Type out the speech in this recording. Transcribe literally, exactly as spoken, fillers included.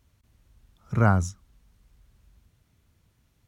raz